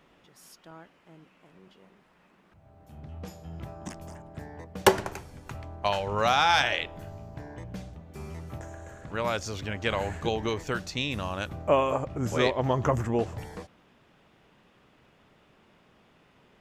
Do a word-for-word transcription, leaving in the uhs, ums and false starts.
Just start an engine. All right. Realized I was gonna get all Golgo thirteen on it. Uh, so I'm uncomfortable.